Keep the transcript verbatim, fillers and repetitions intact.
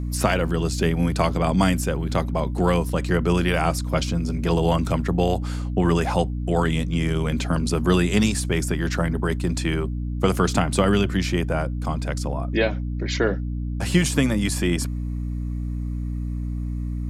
side of real estate, when we talk about mindset, when we talk about growth, like your ability to ask questions and get a little uncomfortable will really help orient you in terms of really any space that you're trying to break into for the first time. So I really appreciate that context a lot. Yeah, for sure. A huge thing that you see